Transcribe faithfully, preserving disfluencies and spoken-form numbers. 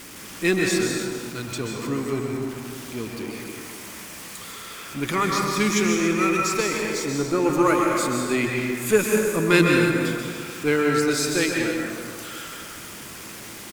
innocent until proven guilty. In the Constitution of the United States, in the Bill of Rights, in the Fifth Amendment, there is this statement: